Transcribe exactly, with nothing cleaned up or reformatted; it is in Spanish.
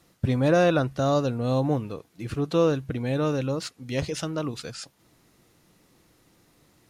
Primer adelantado del Nuevo Mundo y fruto del primero de los "viajes andaluces".